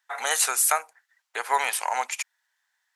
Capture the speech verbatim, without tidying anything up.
yapmaya çalışsan yapamıyorsun ama küçük